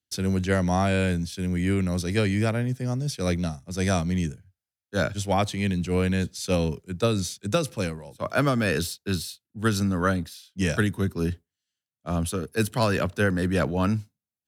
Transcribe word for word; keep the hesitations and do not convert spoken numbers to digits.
sitting with Jeremiah and sitting with you, and I was like, yo, you got anything on this? You're like, nah. I was like, oh, me neither. Yeah. Just watching it, enjoying it. So it does it does play a role. So M M A is, is risen the ranks yeah. pretty quickly. Um, so it's probably up there maybe at one.